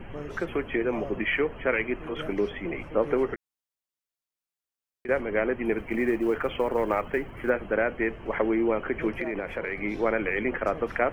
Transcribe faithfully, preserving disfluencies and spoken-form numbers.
ka soo jeeda Muqdisho sharciga tooska loo siinay sababta wuxuu magaaladii nabadgelyadeedii way ka soo roonaatay sidaas daraadeed waxa weey waan ka joojinaynaa sharcigii waana la celin karaa dadkaas